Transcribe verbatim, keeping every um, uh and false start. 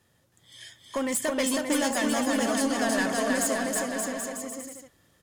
Con esta película ganó numerosos galardones.